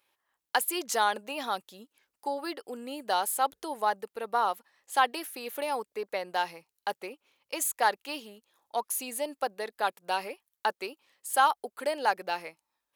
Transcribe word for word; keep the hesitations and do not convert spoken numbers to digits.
ਅਸੀਂ ਜਾਣਦੇ ਹਾਂ ਕਿ ਕੋਵਿਡ ਉੱਨੀ ਦਾ ਸਭ ਤੋਂ ਵੱਧ ਪ੍ਰਭਾਵ ਸਾਡੇ ਫੇਫੜਿਆਂ ਉੱਤੇ ਪੈਂਦਾ ਹੈ ਅਤੇ ਇਸ ਕਰਕੇ ਹੀ ਆਕਸੀਜਨ ਪੱਧਰ ਘਟਦਾ ਹੈ ਅਤੇ ਸਾਹ ਉਖੜਨ ਲੱਗਦਾ ਹੈ।